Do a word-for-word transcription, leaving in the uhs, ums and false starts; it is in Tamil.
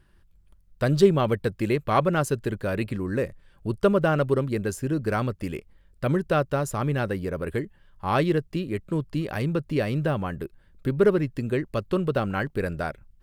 தஞ்சை மாவட்டத்திலே பாபநாசத்திற்கு அருகிலுள்ள உத்தமதானபுரம் என்ற சிறு கிராமத்திலே தமிழ்த் தாத்தா சாமிநாதையர் அவர்கள் ஆயிரத்தி எட்நூத்தி ஐம்பத்தி ஐந்தாம் ஆண்டு பிப்ரவரி திங்கள் பத்தொன்பதாம் நாள் பிறந்தார்.